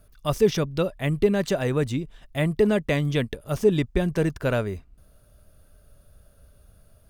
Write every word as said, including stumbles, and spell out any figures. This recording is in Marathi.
असे शब्द अँटेनाच्या ऐवजी अँटेना टँजंट असे लिप्यांतरित करावे.